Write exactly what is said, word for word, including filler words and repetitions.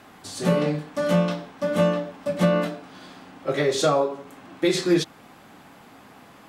C. Okay, so basically